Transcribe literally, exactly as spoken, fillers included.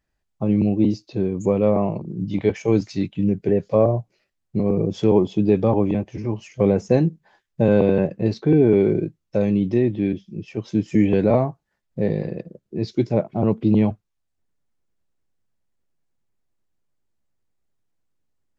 un humoriste, euh, voilà, dit quelque chose qui, qui ne plaît pas, euh, ce, ce débat revient toujours sur la scène. Euh, est-ce que tu as une idée de, sur ce sujet-là? Euh, Est-ce que tu as une opinion?